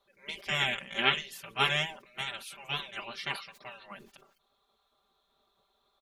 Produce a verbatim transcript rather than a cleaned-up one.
Michael et Alice Baller mènent souvent des recherches conjointes.